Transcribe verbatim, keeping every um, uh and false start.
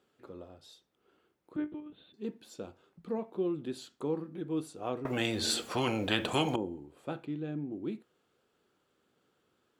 Nicolas, quibus ipsa procul discordibus armes fundet homo facilem vic